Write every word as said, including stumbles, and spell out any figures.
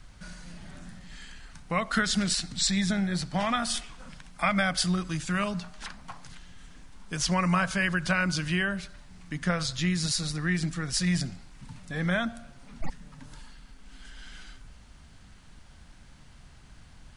Well, Christmas season is upon us. I'm absolutely thrilled. It's one of my favorite times of year because Jesus is the reason for the season. Amen?